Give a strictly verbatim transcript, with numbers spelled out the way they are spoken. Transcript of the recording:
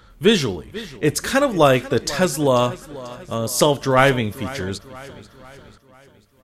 visually. It's kind of like the Tesla uh, self-driving features.